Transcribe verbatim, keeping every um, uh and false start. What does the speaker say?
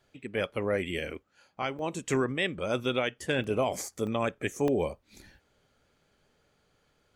about the radio. I wanted to remember that I'd turned it off the night before.